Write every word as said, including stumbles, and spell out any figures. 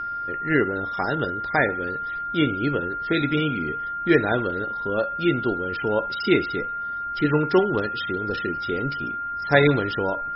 日文、韩文、泰文、印尼文、菲律宾语、越南文和印度文说谢谢，其中中文使用的是简体。蔡英文说，